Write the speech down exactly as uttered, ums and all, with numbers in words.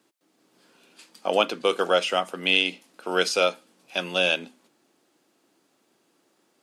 I want to book a restaurant for me, Carissa, and Lynn.